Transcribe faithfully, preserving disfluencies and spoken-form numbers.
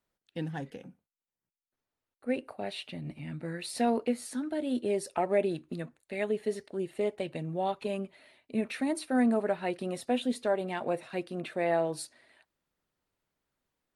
in hiking? Great question, Amber. So if somebody is already, you know, fairly physically fit, they've been walking, you know, transferring over to hiking, especially starting out with hiking trails